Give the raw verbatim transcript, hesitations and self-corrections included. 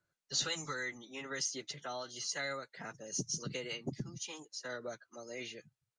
The Swinburne University of Technology Sarawak campus is located in Kuching, Sarawak, Malaysia.